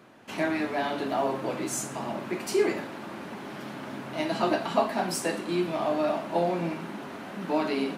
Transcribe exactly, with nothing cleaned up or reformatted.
carry around in our bodies are bacteria. And how, how comes that even our own body